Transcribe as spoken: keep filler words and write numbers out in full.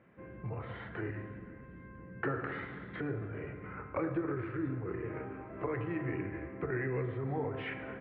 Мосты, как сцены, одержимые, погибель превозмочь.